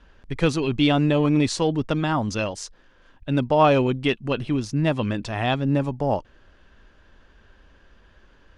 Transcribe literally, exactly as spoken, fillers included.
because it would be unknowingly sold with the mounds else, and the buyer would get what he was never meant to have and never bought.